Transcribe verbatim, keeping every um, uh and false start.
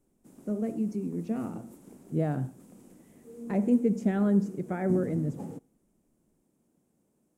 they'll let you do your job. Yeah. I think the challenge, if I were in this